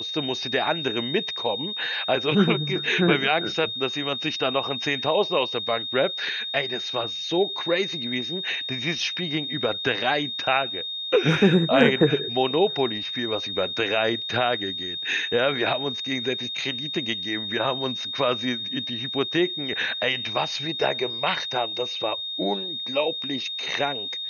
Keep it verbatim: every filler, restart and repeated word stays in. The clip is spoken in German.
musste, musste der andere mitkommen. Also, weil wir Angst hatten, dass jemand sich da noch ein Zehntausender aus der Bank rappt. Ey, das war so crazy gewesen. Dieses Spiel ging über drei Tage. Ein Monopoly-Spiel, was über drei Tage geht. Ja, wir haben uns gegenseitig Kredite gegeben. Wir haben uns quasi die, die Hypotheken. Ey, was wir da gemacht haben, das war unglaublich krank.